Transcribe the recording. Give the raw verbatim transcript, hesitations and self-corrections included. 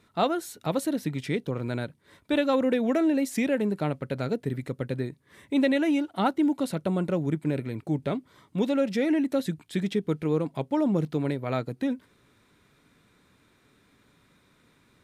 அவஸ் அவசர சிகிச்சையை தொடர்ந்தனர். பிறகு அவருடைய உடல்நிலை சீரடைந்து காணப்பட்டதாக தெரிவிக்கப்பட்டது. இந்த நிலையில் அதிமுக சட்டமன்ற உறுப்பினர்களின் கூட்டம் முதல்வர் ஜெயலலிதா சிகிச்சை பெற்று வரும் அப்போலோ மருத்துவமனை வளாகத்தில்